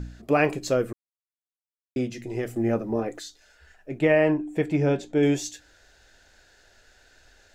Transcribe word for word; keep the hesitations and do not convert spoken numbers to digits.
Blankets over. You can hear from the other mics. Again, fifty hertz boost.